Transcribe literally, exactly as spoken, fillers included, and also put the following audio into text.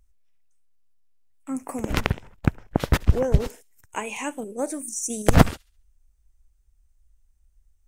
Uncommon. Well, I have a lot of these.